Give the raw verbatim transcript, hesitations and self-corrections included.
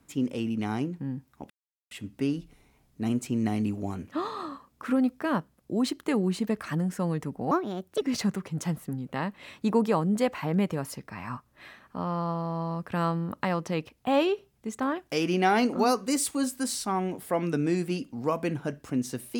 nineteen eighty-nine. 음. Option B, nineteen ninety-one. 그러니까 오십 대 오십의 가능성을 두고 어, 예, 찍으셔도 괜찮습니다. 이 곡이 언제 발매되었을까요? 어, 그럼 I'll take A this time. eighty-nine. Oh. Well, this was the song from the movie Robin Hood, Prince of Thieves.